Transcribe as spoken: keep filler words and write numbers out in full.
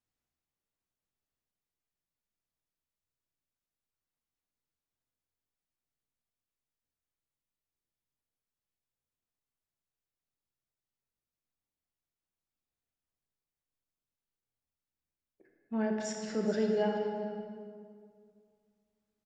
Ouais, parce qu'il faut de rigueur.